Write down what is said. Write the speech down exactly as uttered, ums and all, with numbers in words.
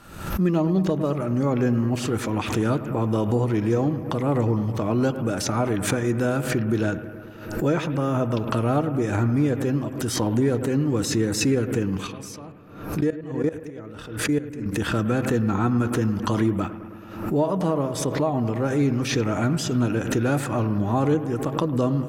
من المنتظر أن يعلن مصرف الاحتياط بعد ظهر اليوم قراره المتعلق بأسعار الفائدة في البلاد، ويحظى هذا القرار بأهمية اقتصادية وسياسية خاصة لأنه يأتي على خلفية انتخابات عامة قريبة. وأظهر استطلاع للرأي نشر أمس أن الائتلاف المعارض يتقدم